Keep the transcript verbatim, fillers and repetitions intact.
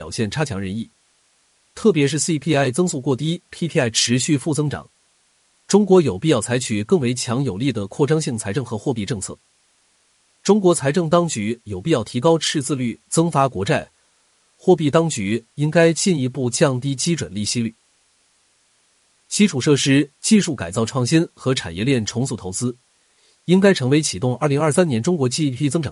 表现差强人意，特别是 C P I 增速过低 ，P P I 持续负增长，中国有必要采取更为强有力的扩张性财政和货币政策。中国财政当局有必要提高赤字率，增发国债，货币当局应该进一步降低基准利息率。基础设施、技术改造创新和产业链重塑投资，应该成为启动二零二三年中国 G D P 增长